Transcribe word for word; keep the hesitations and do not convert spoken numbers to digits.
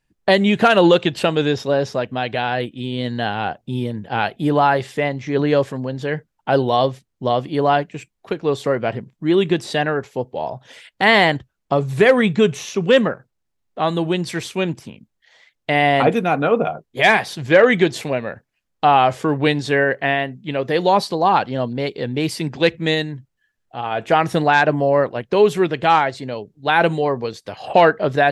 And you kind of look at some of this list, like my guy, Ian, uh, Ian, uh, Eli Fangilio from Windsor. I love, love Eli. Just quick little story about him. Really good center at football and a very good swimmer on the Windsor swim team. And I did not know that. Yes, very good swimmer uh, for Windsor. And, you know, they lost a lot. You know, Ma- Mason Glickman, uh, Jonathan Lattimore, like those were the guys. You know, Lattimore was the heart of that